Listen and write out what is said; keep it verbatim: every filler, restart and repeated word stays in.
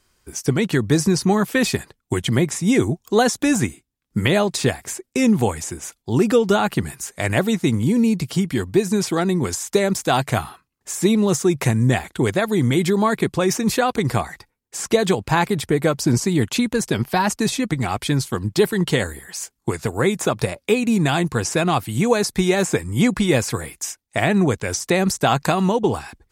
is to make your business more efficient, which makes you less busy. Mail checks, invoices, legal documents, and everything you need to keep your business running with Stamps dot com. Seamlessly connect with every major marketplace and shopping cart. Schedule package pickups and see your cheapest and fastest shipping options from different carriers, with rates up to eighty-nine percent off U S P S and U P S rates. And with the Stamps dot com mobile app,